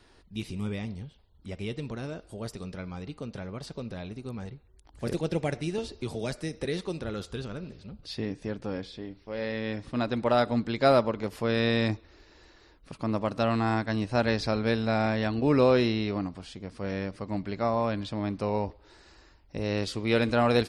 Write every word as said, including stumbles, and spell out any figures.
diecinueve años, y aquella temporada jugaste contra el Madrid, contra el Barça, contra el Atlético de Madrid. Jugaste cuatro partidos y jugaste tres contra los tres grandes, ¿no? Sí, cierto es, sí. Fue, fue una temporada complicada porque fue pues cuando apartaron a Cañizares, Albelda y Angulo, y bueno, pues sí que fue, fue complicado. En ese momento eh, subió el entrenador del